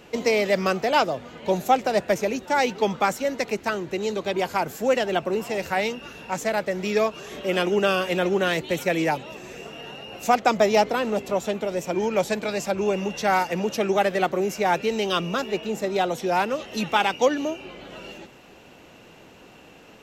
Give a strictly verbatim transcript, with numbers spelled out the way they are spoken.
Desmantelado, con falta de especialistas y con pacientes que están teniendo que viajar fuera de la provincia de Jaén a ser atendidos en alguna, en alguna especialidad. Faltan pediatras en nuestros centros de salud. Los centros de salud en, mucha, en muchos lugares de la provincia atienden a más de quince días a los ciudadanos y para colmo